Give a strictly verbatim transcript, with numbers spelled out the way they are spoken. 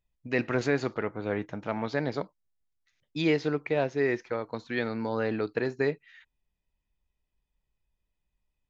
del proceso, pero pues ahorita entramos en eso. Y eso lo que hace es que va construyendo un modelo tres D